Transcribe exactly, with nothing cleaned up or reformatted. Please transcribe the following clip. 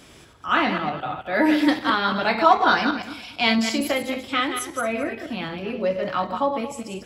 I am not a doctor, um, but I called mine, and she said you can spray your candy with an alcohol-based